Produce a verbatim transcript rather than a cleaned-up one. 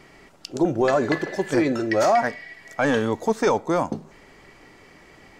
이건 뭐야? 이것도 코스에 네. 있는 거야? 아니, 아니요, 이거 코스에 없고요.